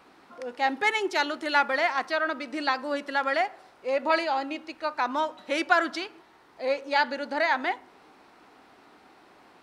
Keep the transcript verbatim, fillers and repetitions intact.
campaigning चलुला बेले आचरण विधि लागू होता बेले एभली अनैतिक काम हो पारुची या विरुद्ध रे आमे